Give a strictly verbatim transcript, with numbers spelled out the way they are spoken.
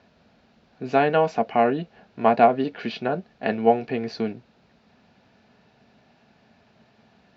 Zainal Sapari Madhavi Krishnan and Wong Peng Soon